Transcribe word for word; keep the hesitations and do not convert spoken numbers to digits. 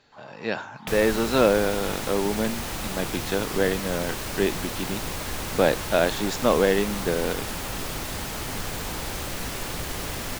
Uh, yeah, there is also a, a woman in my picture wearing a red bikini, but uh, she's not wearing the